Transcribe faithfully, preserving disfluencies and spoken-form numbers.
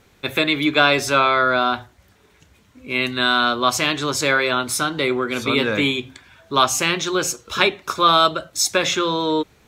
If any of you guys are uh, in uh, Los Angeles area on Sunday, we're going to be at the Los Angeles Pipe Club special